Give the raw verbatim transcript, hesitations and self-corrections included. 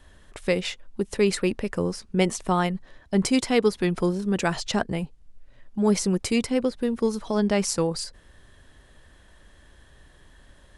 fish with three sweet pickles, minced fine, and two tablespoonfuls of Madras chutney. Moisten with two tablespoonfuls of hollandaise sauce.